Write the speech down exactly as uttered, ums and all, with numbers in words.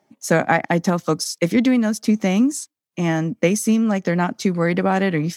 So I, I tell folks, if you're doing those two things and they seem like they're not too worried about it, or you